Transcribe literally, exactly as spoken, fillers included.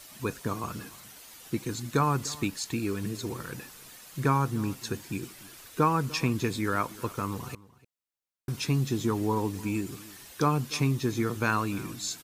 with God, because God speaks to you in his word. God meets with you. God changes your outlook on life. God changes your worldview. God changes your values.